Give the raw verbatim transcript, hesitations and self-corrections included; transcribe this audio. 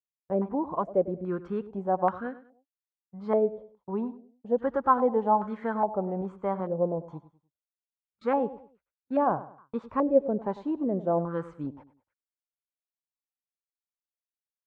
Ein Buch aus der Bibliothèque dieser Woche? Jake, oui, je peux te parler de genres différents comme le mystère et le romantique. Jake, ja, ich kann dir von verschiedenen Genres wie